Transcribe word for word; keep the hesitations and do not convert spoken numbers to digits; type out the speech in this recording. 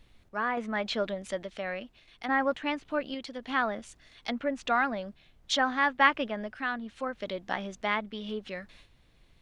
"Rise, my children," said the fairy, "and I will transport you to the palace, and Prince Darling shall have back again the crown he forfeited by his bad behaviour."